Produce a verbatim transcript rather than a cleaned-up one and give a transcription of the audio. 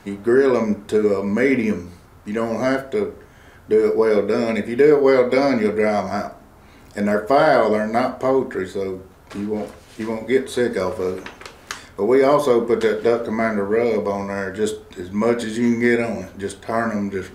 You grill them to a medium. You don't have to do it well done. If you do it well done, you'll dry them out. And they're fowl, they're not poultry, so you won't you won't get sick off of it. But we also put that Duck Commander rub on there just as much as you can get on it. Just turn them just